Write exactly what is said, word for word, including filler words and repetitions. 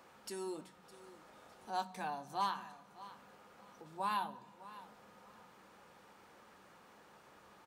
Dude, look at that. Wow.